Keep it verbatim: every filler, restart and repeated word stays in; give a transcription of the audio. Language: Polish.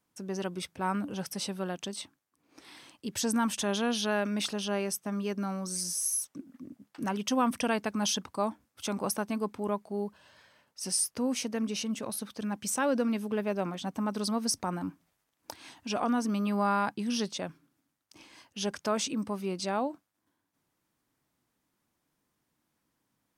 sobie zrobić plan, że chcę się wyleczyć. I przyznam szczerze, że myślę, że jestem jedną z... Naliczyłam wczoraj tak na szybko, w ciągu ostatniego pół roku ze stu siedemdziesięciu osób, które napisały do mnie w ogóle wiadomość na temat rozmowy z Panem, że ona zmieniła ich życie. Że ktoś im powiedział,